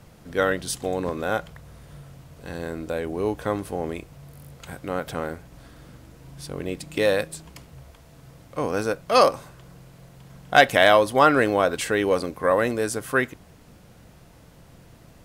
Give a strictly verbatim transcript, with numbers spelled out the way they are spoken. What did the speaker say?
going to spawn on that, and they will come for me at night time. So we need to get... Oh, there's a... Oh! Okay, I was wondering why the tree wasn't growing. There's a freak...